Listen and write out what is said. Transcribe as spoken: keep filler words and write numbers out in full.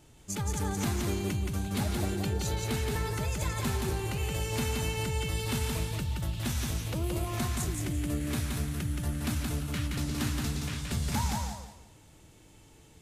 悄悄降临，要为你是那最佳动力。不要急。